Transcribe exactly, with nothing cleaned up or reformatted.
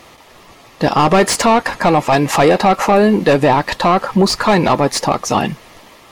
Der Arbeitstag kann auf einen Feiertag fallen, der Werktag muss kein Arbeitstag sein.